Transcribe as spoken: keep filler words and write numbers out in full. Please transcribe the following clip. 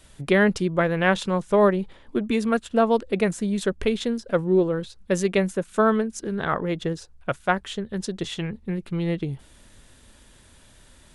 guaranteed by the national authority, would be as much leveled against the usurpations of rulers as against the ferments and outrages of faction and sedition in the community.